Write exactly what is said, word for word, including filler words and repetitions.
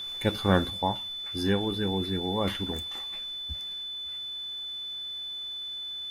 quatre-vingt-trois, zéro zéro zéro à Toulon